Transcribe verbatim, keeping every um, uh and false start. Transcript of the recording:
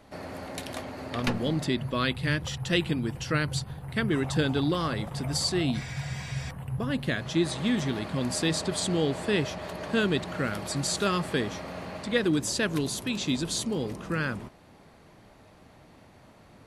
Unwanted bycatch taken with traps can be returned alive to the sea. Bycatches usually consist of small fish, hermit crabs and starfish, together with several species of small crab.